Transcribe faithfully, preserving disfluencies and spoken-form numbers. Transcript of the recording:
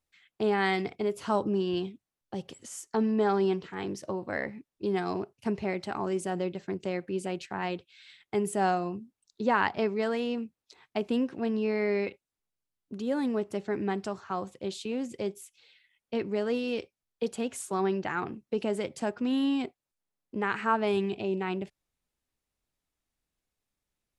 And, and it's helped me like a million times over, you know, compared to all these other different therapies I tried. And so, yeah, it really, I think when you're dealing with different mental health issues, it's, it really, it takes slowing down, because it took me not having a nine to